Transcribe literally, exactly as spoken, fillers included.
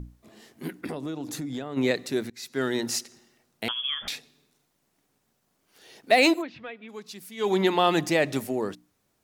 a little too young yet to have experienced anguish. Anguish might be what you feel when your mom and dad divorce.